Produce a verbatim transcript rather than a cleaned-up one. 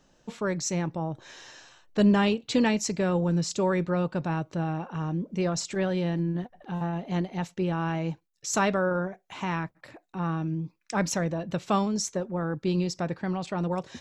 For example, the night, two nights ago, when the story broke about the um, the Australian uh, and F B I cyber hack, um, I'm sorry, the, the phones that were being used by the criminals around the world,